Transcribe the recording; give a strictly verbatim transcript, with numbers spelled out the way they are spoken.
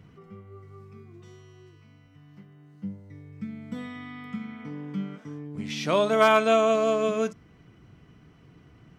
We shoulder our loads